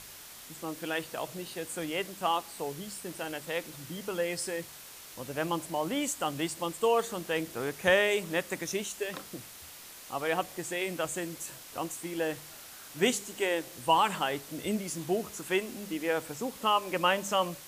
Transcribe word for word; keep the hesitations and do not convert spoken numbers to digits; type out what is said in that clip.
dass man vielleicht auch nicht jetzt so jeden Tag so liest in seiner täglichen Bibellese. Oder wenn man es mal liest, dann liest man es durch und denkt, okay, nette Geschichte. Aber ihr habt gesehen, da sind ganz viele wichtige Wahrheiten in diesem Buch zu finden, die wir versucht haben, gemeinsam